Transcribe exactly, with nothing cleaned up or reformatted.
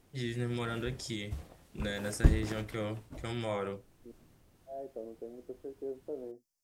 Disney morando aqui, né? Nessa região que eu, que eu moro. Ah, então não tenho muita certeza também.